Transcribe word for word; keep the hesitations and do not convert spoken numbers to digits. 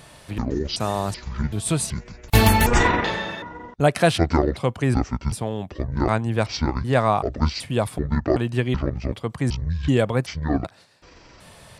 C'est un sujet de société. La crèche entreprise a fêté son premier anniversaire hier à Bressuire, fondée par les dirigeants des entreprises et à Bretignolles.